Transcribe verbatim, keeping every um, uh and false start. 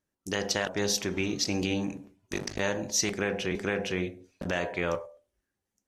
The child appears to be singing with her secretary in the backyard.